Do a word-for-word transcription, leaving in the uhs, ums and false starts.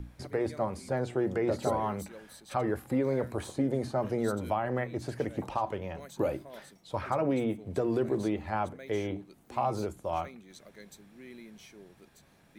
It's based on sensory, based right. on how you're feeling or perceiving something, your environment. It's just going to keep popping in. Right. So how do we deliberately have a positive thought